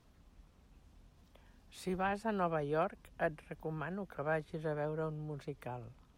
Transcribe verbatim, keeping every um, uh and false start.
Si vas a Nova York, et recomano que vagis a veure un musical.